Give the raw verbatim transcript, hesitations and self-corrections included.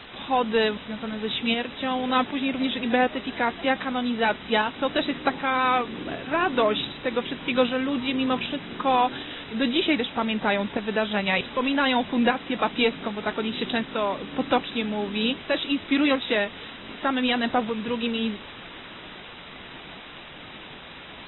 pochody związane ze śmiercią, no a później również i beatyfikacja, kanonizacja. To też jest taka radość tego wszystkiego, że ludzie mimo wszystko do dzisiaj też pamiętają te wydarzenia i wspominają fundację papieską, bo tak o nich się często potocznie mówi. Też inspirują się samym Janem Pawłem drugim i